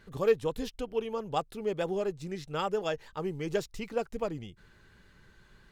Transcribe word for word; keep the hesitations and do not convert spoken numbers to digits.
ঘরে যথেষ্ট পরিমাণ বাথরুমে ব্যবহারের জিনিস না দেওয়ায় আমি মেজাজ ঠিক রাখতে পারিনি।